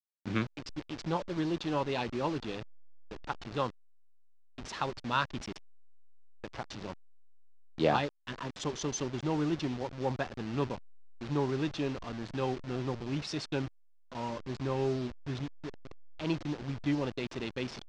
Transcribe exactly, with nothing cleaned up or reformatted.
Mm-hmm. It's, it's not the religion or the ideology that catches on. It's how it's marketed that catches on. Yeah. Right? And, and so, so, so there's no religion one better than another. There's no religion, or there's no, there's no belief system, or there's no, there's no, anything that we do on a day-to-day basis